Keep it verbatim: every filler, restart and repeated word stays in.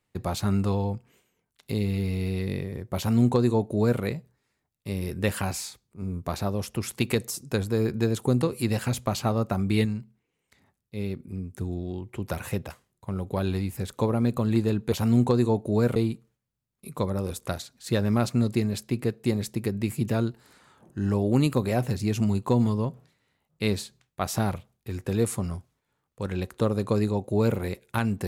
pasando, eh, pasando un código cu erre, eh, dejas pasados tus tickets desde, de descuento y dejas pasado también eh, tu, tu tarjeta. Con lo cual le dices, cóbrame con Lidl pasando un código cu erre y, y cobrado estás. Si además no tienes ticket, tienes ticket digital, lo único que haces, y es muy cómodo, es pasar el teléfono por el lector de código cu erre antes